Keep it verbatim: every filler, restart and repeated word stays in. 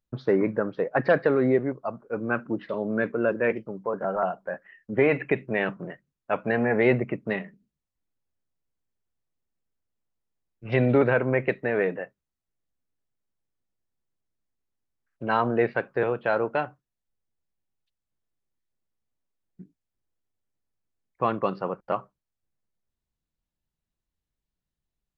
सही, एकदम सही। अच्छा चलो, ये भी अब अब मैं पूछ रहा हूँ, मेरे को लग रहा है कि तुमको ज्यादा आता है। वेद कितने हैं अपने? अपने में वेद कितने हैं? हिंदू धर्म में कितने वेद है? नाम ले सकते हो चारों का? कौन कौन सा बताओ।